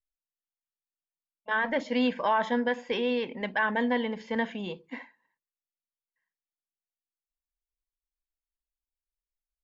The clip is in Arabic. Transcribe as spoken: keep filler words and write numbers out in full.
ما عدا شريف اه عشان بس ايه نبقى عملنا اللي نفسنا فيه.